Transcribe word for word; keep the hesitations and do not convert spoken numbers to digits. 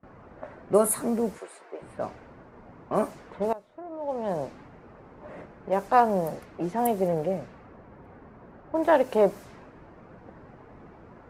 너 상도 볼 수도 있어. 어? 제가 술 먹으면 약간 이상해지는 게 혼자 이렇게